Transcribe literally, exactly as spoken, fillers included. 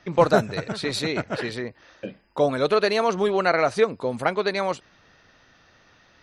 Importante, sí, sí, sí, sí. Con el otro teníamos muy buena relación, con Franco teníamos...